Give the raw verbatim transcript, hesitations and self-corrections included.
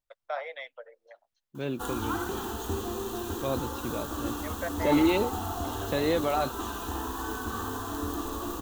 लगता ही नहीं पड़ेगी हमें। बिल्कुल बिल्कुल, बहुत अच्छी बात है। न्यूटन ने चलिए, चलिए बड़ा